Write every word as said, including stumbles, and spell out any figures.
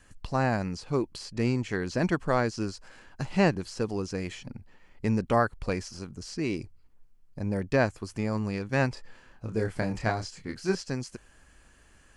plans, hopes, dangers, enterprises ahead of civilization in the dark places of the sea, and their death was the only event of their fantastic existence